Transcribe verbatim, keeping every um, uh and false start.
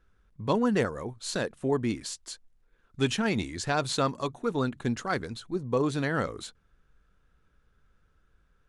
Bow and arrow set for beasts. The Chinese have some equivalent contrivance with bows and arrows.